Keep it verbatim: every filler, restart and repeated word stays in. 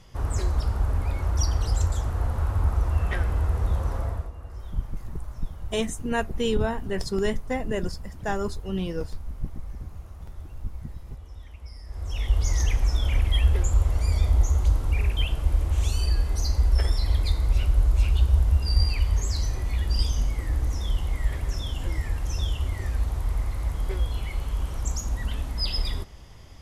Es nativa del sudeste de los Estados Unidos.